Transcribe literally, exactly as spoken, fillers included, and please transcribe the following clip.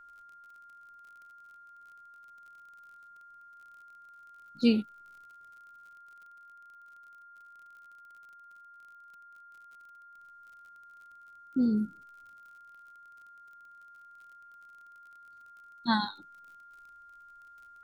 जी। हम्म। हाँ।